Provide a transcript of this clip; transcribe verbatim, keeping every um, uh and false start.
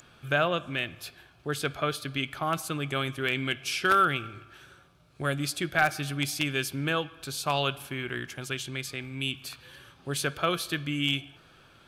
development. We're supposed to be constantly going through a maturing, where in these two passages we see this milk to solid food, or your translation may say meat. We're supposed to be